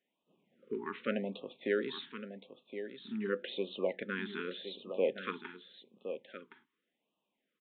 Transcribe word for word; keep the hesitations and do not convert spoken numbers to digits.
or fundamental theories. Fundamental theories. Europe is recognized as the top. The top.